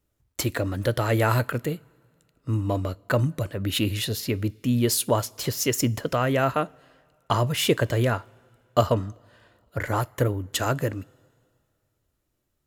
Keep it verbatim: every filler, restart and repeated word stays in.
आर्थिकमन्दतायाः कृते मम कम्पनविशेषस्य वित्तीयस्वास्थ्यस्य सिद्धतायाः आवश्यकतया अहं रात्रौ जागर्मि।